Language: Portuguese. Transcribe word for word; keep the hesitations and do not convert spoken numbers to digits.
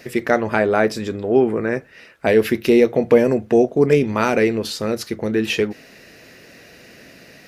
ficar no highlights de novo, né? Aí eu fiquei acompanhando um pouco o Neymar aí no Santos, que quando ele chegou